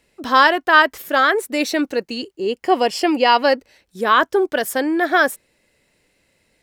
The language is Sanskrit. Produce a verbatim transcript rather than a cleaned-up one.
भारतात् फ्रान्स् देशं प्रति एकवर्षं यावद् यातुं प्रसन्नः अस्मि।